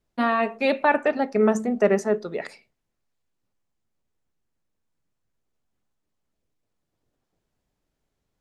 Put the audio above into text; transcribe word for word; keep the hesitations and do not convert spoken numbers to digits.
¿A qué parte es la que más te interesa de tu viaje?